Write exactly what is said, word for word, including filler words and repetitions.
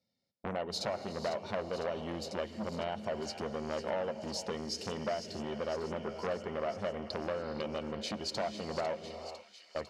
when I was talking about how little I used, like, the math I was given, like, all of these things came back to me that I remember griping about having to learn, and then when she was talking about, like,